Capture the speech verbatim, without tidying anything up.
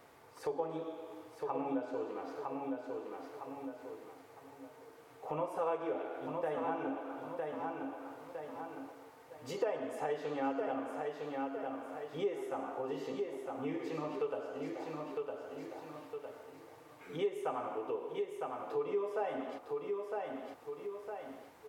そこに波紋が生じました。波紋が生じました。波紋が生じました。この騒ぎは一体何なのか。一体何なのか。一体何なのか。事態に最初にあったの最初にあったのイエス様ご自身、身内の人たち、身内の人たち、身内の人たち。イエス様のことをイエス様の取り押さえに取り押さえに取り押さえに